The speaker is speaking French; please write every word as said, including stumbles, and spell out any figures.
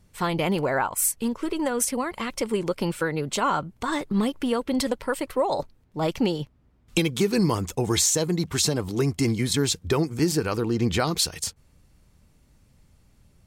find anywhere else, including those who aren't actively looking for a new job, but might be open to the perfect role, like me. In a given month, over seventy percent of LinkedIn users don't visit other leading job sites.